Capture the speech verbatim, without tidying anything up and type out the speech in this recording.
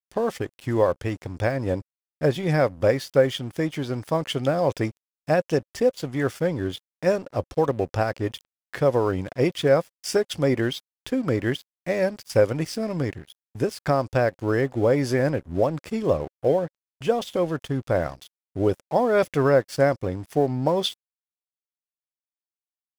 perfect Q R P companion, as you have base station features and functionality at the tips of your fingers and a portable package covering H F six meters, two meters, and seventy centimeters. This compact rig weighs in at one kilo, or just over two pounds, with R F direct sampling for most